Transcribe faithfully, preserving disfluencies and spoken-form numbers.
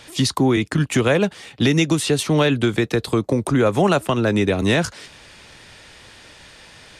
fiscaux et culturels. Les négociations, elles, devaient être conclues avant la fin de l'année dernière.